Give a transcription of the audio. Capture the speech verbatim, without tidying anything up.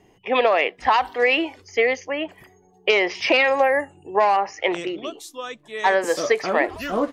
Humanoid. Top three, seriously, is Chandler, Ross, and Phoebe. Like out of the six uh, friends. I would,